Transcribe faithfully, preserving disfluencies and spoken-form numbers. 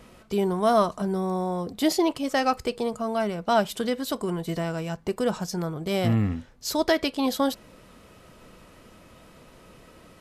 っていうのはあの純粋に経済学的に考えれば人手不足の時代がやってくるはずなので、うん、相対的に損失